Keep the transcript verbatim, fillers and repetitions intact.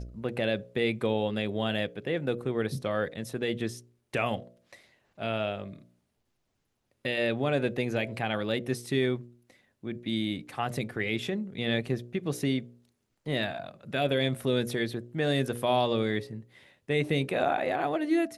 look at a big goal and they want it, but they have no clue where to start, and so they just don't. Um, uh, one of the things I can kind of relate this to would be content creation, you know, because people see, yeah, you know, the other influencers with millions of followers, and they think, oh, yeah, I want to do that